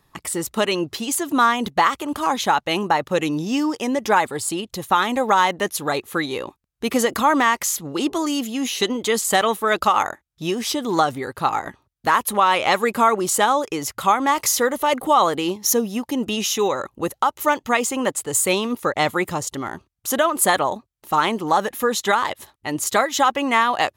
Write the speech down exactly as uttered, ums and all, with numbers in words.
is putting peace of mind back in car shopping by putting you in the driver's seat to find a ride that's right for you. Because at CarMax, we believe you shouldn't just settle for a car. You should love your car. That's why every car we sell is CarMax certified quality, so you can be sure with upfront pricing that's the same for every customer. So don't settle. Find love at first drive and start shopping now at